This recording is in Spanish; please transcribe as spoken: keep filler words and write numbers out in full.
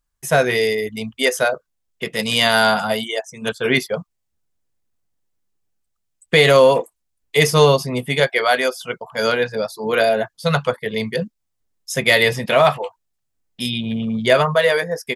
esa de limpieza que tenía ahí haciendo el servicio, pero eso significa que varios recogedores de basura, las personas pues que limpian, se quedarían sin trabajo. Y ya van varias veces que